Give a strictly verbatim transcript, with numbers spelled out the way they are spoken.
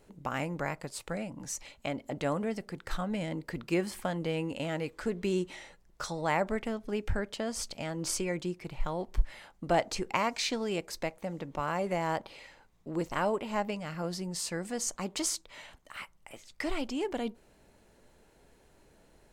buying Brackett Springs, and a donor that could come in, could give funding, and it could be collaboratively purchased, and C R D could help. But to actually expect them to buy that without having a housing service, I just, I, it's a good idea, but I